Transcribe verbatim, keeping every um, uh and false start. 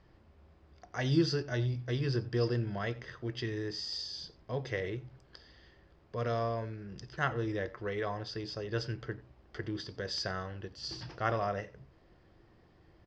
I use it. I I use a built-in mic, which is okay, but um, it's not really that great, honestly. It's like it doesn't pr produce the best sound. It's got a lot of